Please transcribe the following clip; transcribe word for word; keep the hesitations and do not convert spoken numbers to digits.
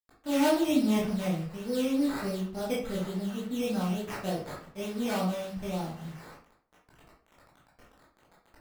Probabilmente seguire il colpo perché significhi nuovi aspetti, regione interna.